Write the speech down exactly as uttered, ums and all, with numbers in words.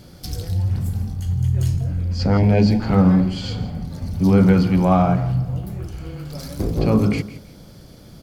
Sound as it comes, we live as we lie. Tell the truth.